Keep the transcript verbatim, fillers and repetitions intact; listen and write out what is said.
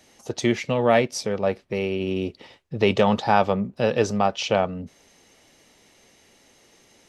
constitutional rights, or like they they don't have um, a- as much um